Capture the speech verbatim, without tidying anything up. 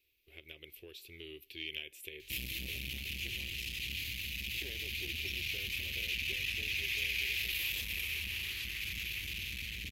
have now been forced to move to the United States. You're able to, could you share some of the experiences with the